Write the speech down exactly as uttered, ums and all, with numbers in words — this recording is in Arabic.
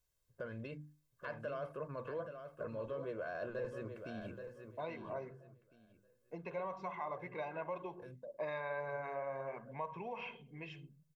انت من دي. حتى لو عايز تروح مطروح فالموضوع بيبقى ألذ بكتير. ايوه ايوه، انت كلامك صح على فكره. انا برضو انت. آه مطروح مش